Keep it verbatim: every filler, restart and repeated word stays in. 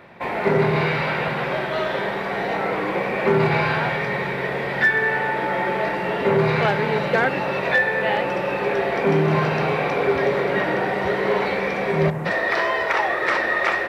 Use garbage bags.